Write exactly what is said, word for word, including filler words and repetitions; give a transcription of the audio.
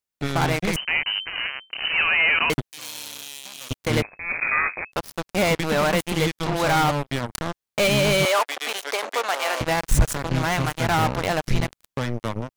fare che due ore di lettura e occupi il tempo in maniera diversa, secondo me, in maniera poi alla fine